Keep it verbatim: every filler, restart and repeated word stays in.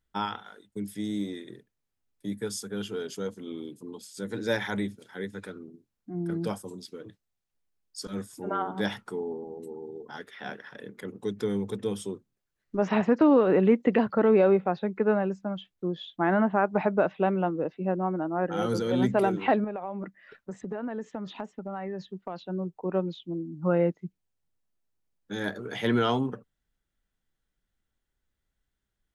آه، يكون في في قصه كده شويه شويه في ال- في النص، زي زي الحريفه. الحريفه كان كان مم. تحفه بالنسبه لي، صرف انا وضحك وحاجه حاجه حاجة. كان كنت كنت مبسوط. بس حسيته ليه اتجاه كروي قوي، فعشان كده انا لسه ما شفتوش، مع ان انا ساعات بحب افلام لما بيبقى فيها نوع من انواع الرياضه عاوز زي اقول لك مثلا ال... حلم العمر. بس ده انا لسه مش حاسه ان انا عايزه اشوفه عشان الكوره مش من هواياتي. آه، حلم العمر